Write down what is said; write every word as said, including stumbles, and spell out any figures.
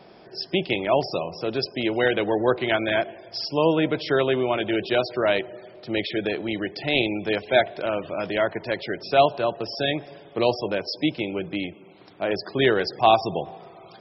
speaking also. So just be aware that we're working on that. Slowly but surely, we want to do it just right to make sure that we retain the effect of uh, the architecture itself to help us sing, but also that speaking would be uh, as clear as possible.